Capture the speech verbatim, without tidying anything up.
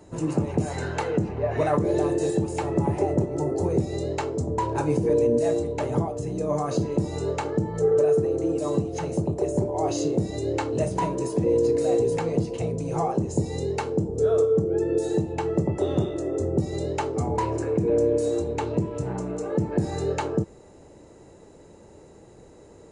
When I realized this was something I had to move quick. I be feeling everything, heart to your heart shit. But I stay deep, only chase me, get some art shit. Let's paint this picture, glad it's weird, you can't be heartless.